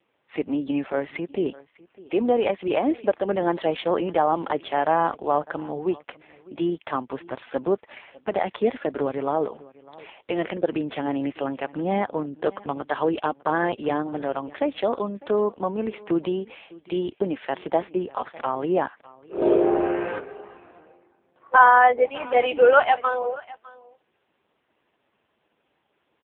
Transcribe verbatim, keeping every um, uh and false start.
Sydney University. Tim dari S B S bertemu dengan Rachel ini dalam acara Welcome Week di kampus tersebut pada akhir Februari lalu. Dengarkan perbincangan ini selengkapnya untuk mengetahui apa yang mendorong Rachel untuk memilih studi di universitas di Australia. Uh, jadi dari dulu emang